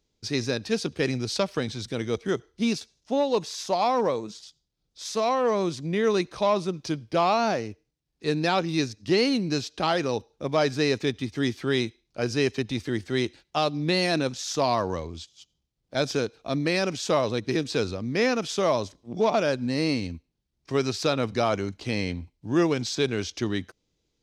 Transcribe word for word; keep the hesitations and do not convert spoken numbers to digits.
He's anticipating the sufferings he's going to go through. He's full of sorrows. Sorrows nearly cause him to die. And now he has gained this title of Isaiah fifty-three three, Isaiah fifty-three three, a man of sorrows. That's a, a man of sorrows, like the hymn says, a man of sorrows. What a name for the Son of God who came, ruined sinners to reclaim.